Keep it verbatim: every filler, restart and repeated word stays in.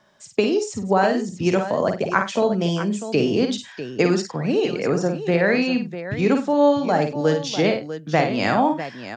space was beautiful. Like the actual main stage, it was great. It was a very beautiful, like legit venue.